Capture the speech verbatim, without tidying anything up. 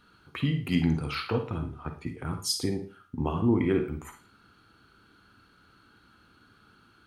Therapie gegen das Stottern hat die Ärztin Manuel empfohlen.